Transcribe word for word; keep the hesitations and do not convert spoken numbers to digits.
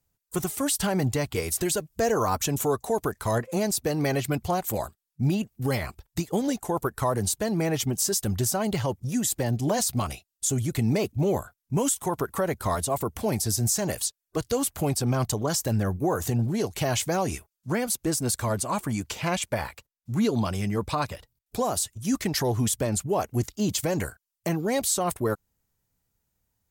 For the first time in decades, there's a better option for a corporate card and spend management platform. Meet Ramp, the only corporate card and spend management system designed to help you spend less money so you can make more. Most corporate credit cards offer points as incentives, but those points amount to less than their worth in real cash value. Ramp's business cards offer you cash back, real money in your pocket. Plus, you control who spends what with each vendor. And Ramp's software